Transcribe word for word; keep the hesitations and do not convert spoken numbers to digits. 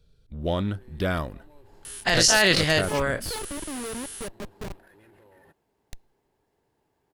One down. I decided to head for it.